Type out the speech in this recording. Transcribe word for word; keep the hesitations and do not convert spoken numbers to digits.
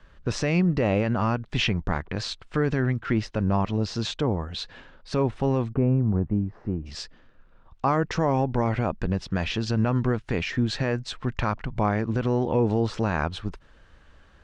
The same day an odd fishing practice further increased the Nautilus's stores, so full of game were these seas. Our trawl brought up in its meshes a number of fish whose heads were topped by little oval slabs with